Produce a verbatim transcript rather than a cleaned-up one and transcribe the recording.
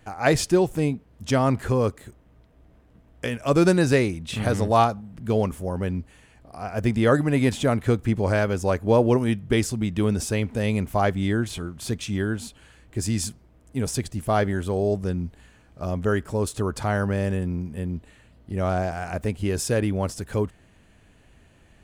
I still think John Cook, and other than his age, mm-hmm. has a lot going for him. And I think the argument against John Cook people have is like, well, wouldn't we basically be doing the same thing in five years or six years? Because he's, you know, sixty-five years old and um, very close to retirement. And, and you know, I, I think he has said he wants to coach.